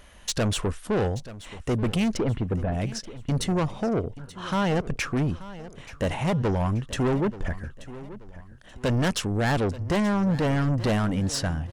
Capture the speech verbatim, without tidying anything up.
stumps were full, they began to empty the bags into a hole high up a tree that had belonged to a woodpecker. The nuts rattled down, down, down inside.